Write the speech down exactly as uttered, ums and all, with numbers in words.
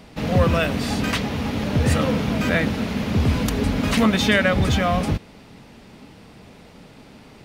more or less. So that, just wanted to share that with y'all.